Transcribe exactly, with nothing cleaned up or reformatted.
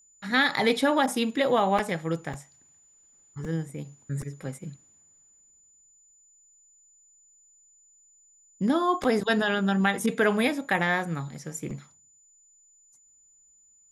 Ajá, de hecho agua simple o agua hacia frutas. Cosas así. Entonces, pues sí. No, pues bueno, lo normal. Sí, pero muy azucaradas no, eso sí no.